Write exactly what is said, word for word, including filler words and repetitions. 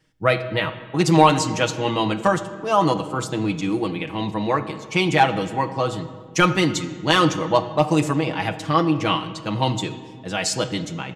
right now. We'll get to more on this in just one moment. First, we all know the first thing we do when we get home from work is change out of those work clothes and jump into loungewear. Well, luckily for me, I have Tommy John to come home to as I slip into my